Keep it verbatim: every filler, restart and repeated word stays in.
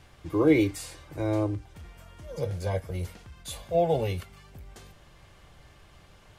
great. Um, wasn't exactly totally